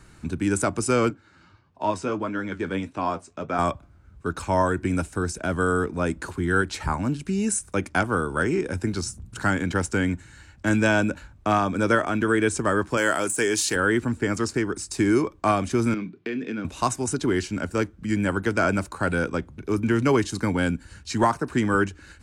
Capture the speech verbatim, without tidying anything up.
to be this episode. Also wondering if you have any thoughts about Ricard being the first ever like queer challenge beast, like ever, right? I think just kind of interesting. And then um, another underrated Survivor player I would say is Sherry from Fans vs Favorites two. Um, she was in, in, in an impossible situation. I feel like you never give that enough credit. Like, it was, there was no way she was going to win. She rocked the pre-merge.